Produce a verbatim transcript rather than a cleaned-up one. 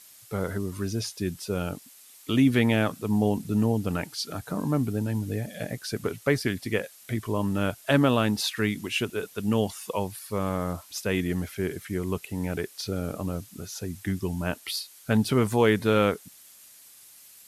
uh, who have resisted uh, leaving out the more the northern exit. I can't remember the name of the exit, but basically to get people on uh, Emmeline Street, which is at the north of uh, Stadium, if, if you're looking at it uh, on a, let's say, Google Maps, and to avoid uh,